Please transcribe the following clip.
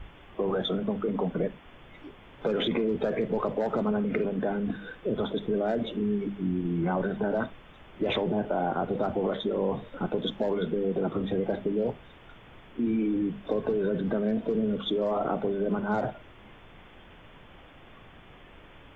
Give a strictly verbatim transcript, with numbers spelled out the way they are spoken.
sobre eso en, en concret. Però sí que veig que a poc a poc hem anat incrementant els nostres treballs i, i a hores d'ara ja s'ha obert a, a tota la població, a tots els pobles de, de la província de Castelló, i tots els ajuntaments tenen opció a, a poder demanar